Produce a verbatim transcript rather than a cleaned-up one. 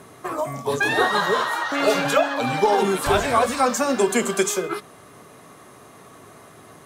어, 진짜? 아, 이거 아직 아직 안 찾는데 어떻게 그때 치?